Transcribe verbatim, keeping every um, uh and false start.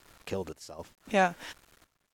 killed itself. Yeah.